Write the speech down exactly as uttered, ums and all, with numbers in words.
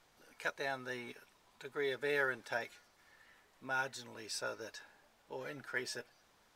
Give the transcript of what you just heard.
cut down the degree of air intake marginally so that, or increase it